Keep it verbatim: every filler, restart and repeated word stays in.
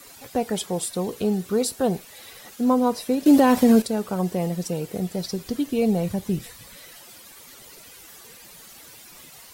backpackers hostel in Brisbane. De man had veertien dagen in hotelquarantaine gezeten en testte drie keer negatief.